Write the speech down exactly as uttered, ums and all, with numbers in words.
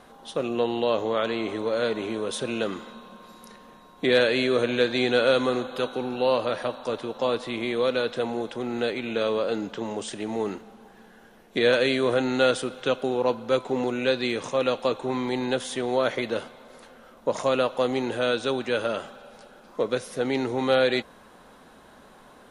صلى الله عليه وآله وسلم: يا أيها الذين آمنوا اتقوا الله حق تقاته ولا تموتن إلا وأنتم مسلمون. يا أيها الناس اتقوا ربكم الذي خلقكم من نفس واحدة وخلق منها زوجها وبث منهما رجالا